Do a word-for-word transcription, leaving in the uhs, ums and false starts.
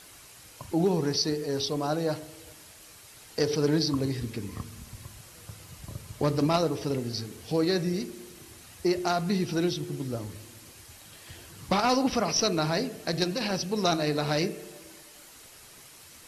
ugu horeysay ee Soomaaliya ee federalism laga hirgeliyay what the mother of federalism hooyadii ee aabihii federalism ku Puntland waxa aad ugu faraxsanahay ajandahaas Puntland ay lahayd